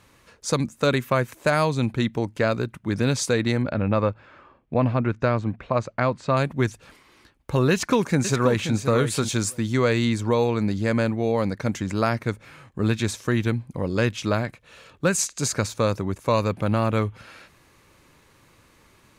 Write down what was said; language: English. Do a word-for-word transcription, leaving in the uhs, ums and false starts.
Some thirty-five thousand people gathered within a stadium and another one hundred thousand plus outside, with political considerations, though, such as the U A E's role in the Yemen war and the country's lack of religious freedom, or alleged lack. Let's discuss further with Father Bernardo